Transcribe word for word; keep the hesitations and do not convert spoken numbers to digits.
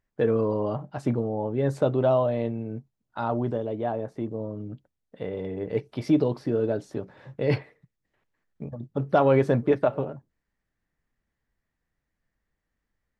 pero así como bien saturado en agüita de la llave, así con eh, exquisito óxido de calcio. Eh, Esta agua que se empieza a...